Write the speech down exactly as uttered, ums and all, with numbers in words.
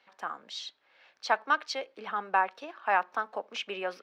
almış. Çakmakçı İlhan Berk'i hayattan kopmuş bir yaz-